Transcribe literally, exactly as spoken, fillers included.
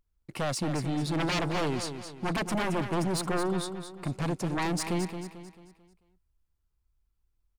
The Cassie interviews in a lot of ways. We'll get to know their business goals, competitive landscape,